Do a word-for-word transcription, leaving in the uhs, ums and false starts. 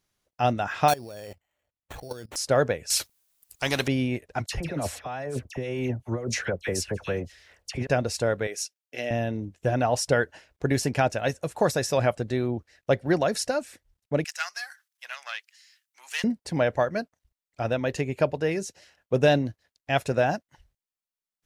on the highway towards Starbase. I'm going to be, I'm taking a five day road trip basically to get down to Starbase, and then I'll start producing content. I, of course, I still have to do like real life stuff when I get down there, you know, like move in to my apartment. Uh, that might take a couple days, but then after that,